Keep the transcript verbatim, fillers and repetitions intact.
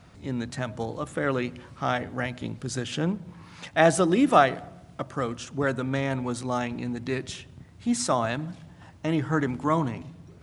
in the temple, a fairly high-ranking position. As the Levite approached where the man was lying in the ditch, he saw him, and he heard him groaning.